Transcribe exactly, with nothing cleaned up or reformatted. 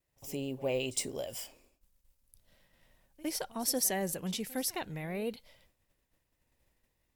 healthy way to live. Lisa also says that when she first got married,